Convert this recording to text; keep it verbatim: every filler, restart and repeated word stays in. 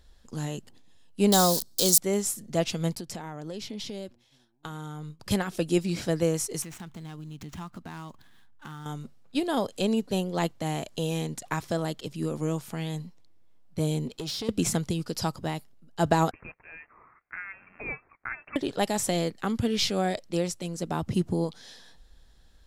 Like, you know, is this detrimental to our relationship? Um, can I forgive you for this? Is this something that we need to talk about? Um, you know, anything like that. And I feel like if you're a real friend, then it should be something you could talk about. about. Like I said, I'm pretty sure there's things about people